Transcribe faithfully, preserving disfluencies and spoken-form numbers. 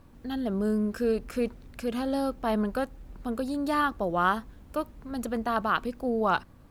นั่นแหละมึงคือคือคือถ้าเลิกไปมันก็มันก็ยิ่งยากเปล่าวะก็มันจะเป็นตาบาปให้กูอะ